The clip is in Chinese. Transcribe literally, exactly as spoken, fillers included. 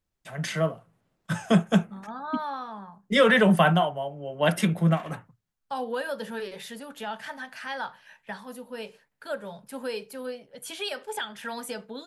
全吃了。哦。你有这种烦恼吗？我我挺苦恼的。哦，我有的时候也是，就只要看它开了，然后就会各种就会就会，其实也不想吃东西，也不饿，